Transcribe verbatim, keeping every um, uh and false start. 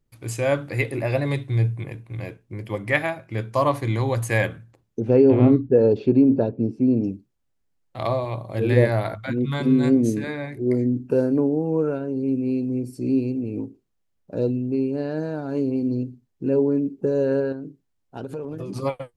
ساب، هي الاغاني مت مت مت مت متوجهه للطرف اللي هو اتساب. زي تمام. اغنيه شيرين بتاعت نسيني. اه اللي لا، هي بتمنى نسيني انساك. وانت نور عيني، نسيني قال لي يا عيني لو انت. عارف الاغنيه دي؟ بالظبط.